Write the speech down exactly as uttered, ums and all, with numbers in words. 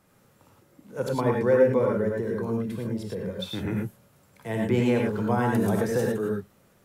that's my bread and butter right there, going between these pickups. Mm-hmm. And being able to combine them, like I said, for